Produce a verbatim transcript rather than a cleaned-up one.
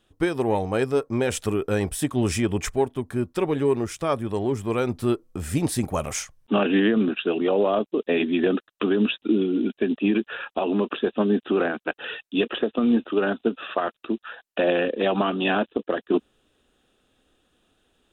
Pedro Almeida, mestre em Psicologia do Desporto, que trabalhou no Estádio da Luz durante vinte e cinco anos. Nós vivemos ali ao lado, é evidente que podemos uh, sentir alguma percepção de insegurança. E a percepção de insegurança, de facto, é, é uma ameaça para aquilo